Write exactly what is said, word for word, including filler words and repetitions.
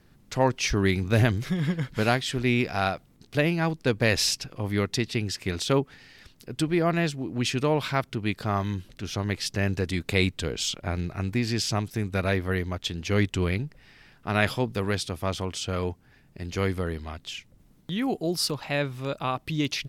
torturing them, but actually uh, playing out the best of your teaching skills. So, uh, to be honest, w- we should all have to become, to some extent, educators. And, and this is something that I very much enjoy doing. And I hope the rest of us also enjoy very much. You also have a PhD